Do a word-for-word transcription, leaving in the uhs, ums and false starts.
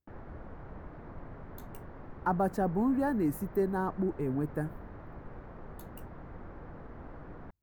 Abacha bụ nri a na-esite n'akpụ enweta.